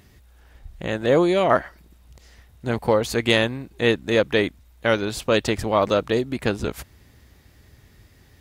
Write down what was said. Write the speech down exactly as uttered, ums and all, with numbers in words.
And there we are. And of course, again, it the update or the display takes a while to update because of